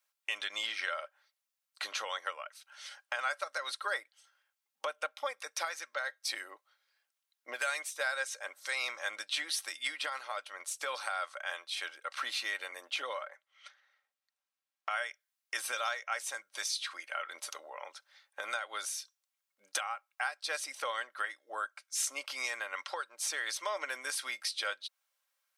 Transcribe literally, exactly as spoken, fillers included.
Indonesia controlling her life. And I thought that was great. But the point that ties it back to medallion status and fame and the juice that you, John Hodgman, still have and should appreciate and enjoy, I is that I, I sent this tweet out into the world. And that was... Dot at Jesse Thorne, great work, sneaking in an important, serious moment in this week's Judge